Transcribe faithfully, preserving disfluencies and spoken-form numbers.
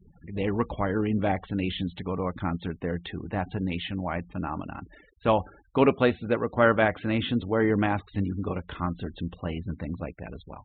They're requiring vaccinations to go to a concert there too. That's a nationwide phenomenon. So go to places that require vaccinations, wear your masks, and you can go to concerts and plays and things like that as well.